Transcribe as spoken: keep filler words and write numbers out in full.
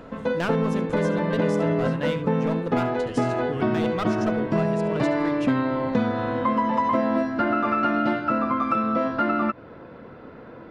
Now was in prison a minister by the name of John the Baptist, who had made much trouble by his honest preaching.